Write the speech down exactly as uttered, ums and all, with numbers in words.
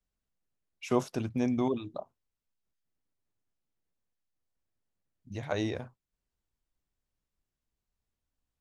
شفت الاتنين دول؟ دي حقيقة.